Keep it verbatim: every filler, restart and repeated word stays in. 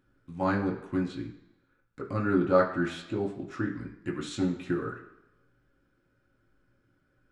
violent quinsy, but under the doctor's skillful treatment, it was soon cured.